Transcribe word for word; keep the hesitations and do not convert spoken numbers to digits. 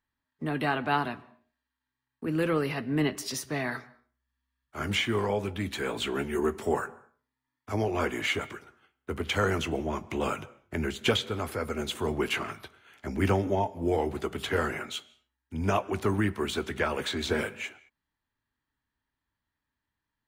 No doubt about it. We literally had minutes to spare. I'm sure all the details are in your report. I won't lie to you, Shepard. The Batarians will want blood, and there's just enough evidence for a witch hunt. And we don't want war with the Batarians. Not with the Reapers at the Galaxy's Edge.